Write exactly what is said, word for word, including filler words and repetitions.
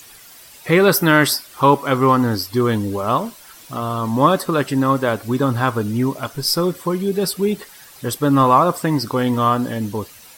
Hey listeners, hope everyone is doing well. Um, wanted to let you know that we don't have a new episode for you this week. There's been a lot of things going on in both